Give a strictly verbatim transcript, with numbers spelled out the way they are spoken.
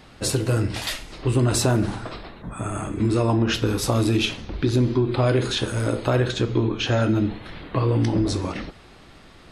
Əsrdən Uzun Həsən imzalamışdı saziş. Bizim bu tarix tarixçə bu şəhərlə bağlanmamız var.